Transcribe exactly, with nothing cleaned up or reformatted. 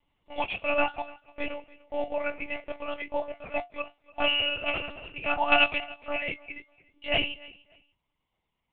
mucho trabajo, pero por el dinero económico, digamos, a la pena, y ahí